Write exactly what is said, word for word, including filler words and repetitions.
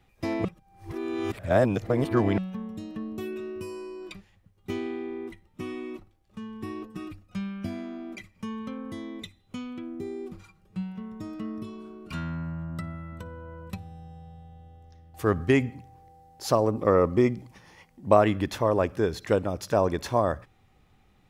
And the thing is, we. For a big, solid, or a big bodied guitar like this, Dreadnought style guitar,